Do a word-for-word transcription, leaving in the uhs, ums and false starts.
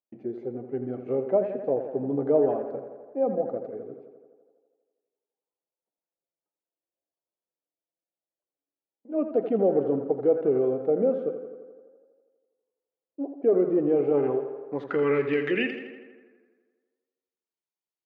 Если, например, ЖРК считал, что многовато, я мог отрезать. Ну, вот таким образом подготовил это мясо. Ну, первый день я жарил на сковороде гриль.